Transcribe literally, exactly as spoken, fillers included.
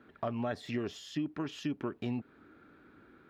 unless you're super, super in